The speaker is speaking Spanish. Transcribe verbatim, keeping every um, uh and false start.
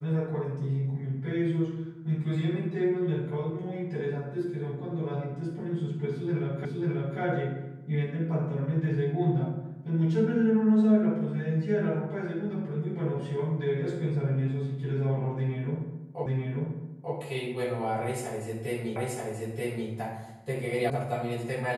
a cuarenta y cinco mil pesos, o inclusivamente hay unos mercados muy interesantes que son cuando la gente pone sus puestos en la, puestos en la calle y venden pantalones de segunda. Pues muchas veces uno no sabe la procedencia de la ropa de segunda, pero es muy buena opción, deberías pensar en eso si quieres ahorrar dinero, O- dinero. ok, bueno, voy a revisar ese temita, revisar ese temita. Te quería contar también el tema